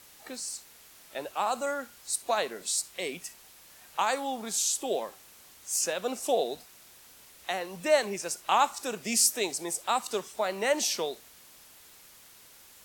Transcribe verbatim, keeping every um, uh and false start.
and other spiders ate, I will restore sevenfold. And then he says, after these things, means after financial